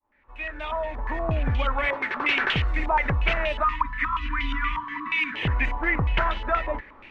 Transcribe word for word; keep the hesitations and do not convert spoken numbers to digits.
Getting old cool what raised me. Seem like the fans always come when you need. The streets fucked up.